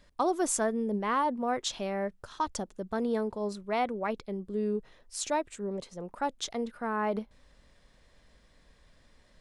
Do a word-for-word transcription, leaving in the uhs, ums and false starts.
All of a sudden, the Mad March Hare caught up the bunny uncle's red, white, and blue striped rheumatism crutch and cried,